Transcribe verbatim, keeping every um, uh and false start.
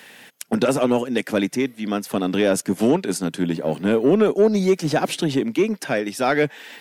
Und das auch noch in der Qualität, wie man es von Andreas gewohnt ist natürlich auch, ne? Ohne, ohne jegliche Abstriche. Im Gegenteil, ich sage,